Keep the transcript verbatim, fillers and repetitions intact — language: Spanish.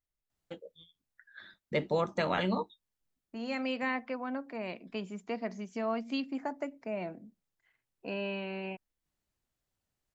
deporte o algo? Sí, amiga, qué bueno que, que hiciste ejercicio hoy. Sí, fíjate que eh,